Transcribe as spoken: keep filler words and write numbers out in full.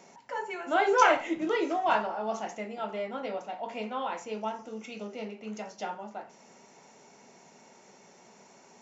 no it's not you know you know what or not I was like standing up there you know they was like okay now I say one two three don't think anything just jump I was like